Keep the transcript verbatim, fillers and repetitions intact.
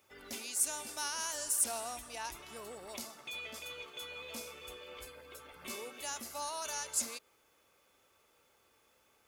Midsommar som jag går, nog där fara till